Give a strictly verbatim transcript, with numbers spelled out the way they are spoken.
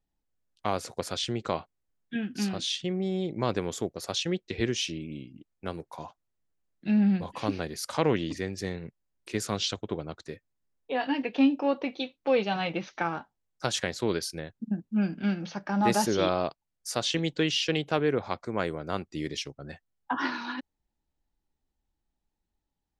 ああ、そっか、刺身か。うんうん。刺身、まあでもそうか、刺身ってヘルシーなのか。うん。わかんないです。カロリー全然計算したことがなくて。いや、なんか健康的っぽいじゃないですか。確かにそうですね。うんうんうん、魚でだし。すが、刺身と一緒に食べる白米は何て言うでしょうかね。あ